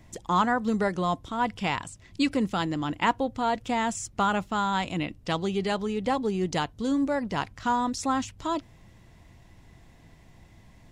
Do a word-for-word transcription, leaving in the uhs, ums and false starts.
on our Bloomberg Law podcast. You can find them on Apple Podcasts, Spotify, and at www.bloomberg.com slash podcast.